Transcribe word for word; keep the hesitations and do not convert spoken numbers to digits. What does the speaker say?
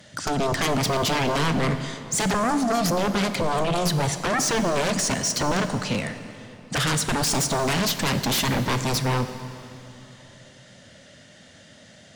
including Congressman Jerry Nadler, said the move leaves nearby communities with uncertain access to medical care. The hospital system last tried to shutter Beth Israel